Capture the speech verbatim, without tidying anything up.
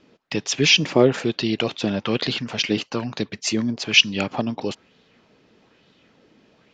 Der Zwischenfall führte jedoch zu einer deutlichen Verschlechterung der Beziehungen zwischen Japan und Großbritannien.